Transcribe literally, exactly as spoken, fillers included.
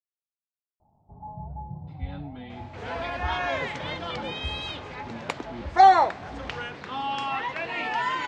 Handmade. Foul!